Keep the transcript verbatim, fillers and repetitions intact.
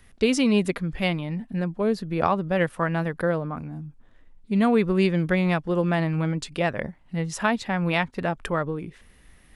Daisy needs a companion, and the boys would be all the better for another girl among them. You know we believe in bringing up little men and women together, and it is high time we acted up to our belief.